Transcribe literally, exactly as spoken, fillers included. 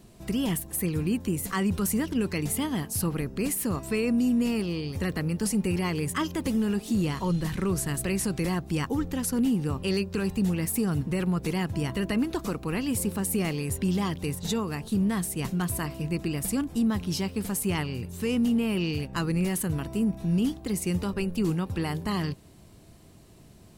Estrías, celulitis, adiposidad localizada, sobrepeso, Feminel. Tratamientos integrales, alta tecnología, ondas rusas, presoterapia, ultrasonido, electroestimulación, dermoterapia, tratamientos corporales y faciales, pilates, yoga, gimnasia, masajes, depilación y maquillaje facial. Feminel. Avenida San Martín, mil trescientos veintiuno, planta alta.